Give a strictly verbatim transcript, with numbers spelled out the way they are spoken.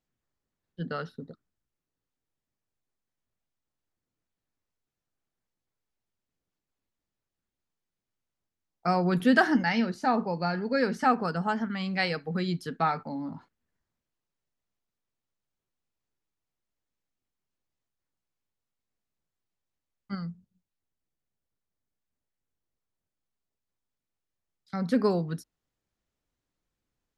是的，是的。呃，我觉得很难有效果吧。如果有效果的话，他们应该也不会一直罢工了。嗯，啊，这个我不知。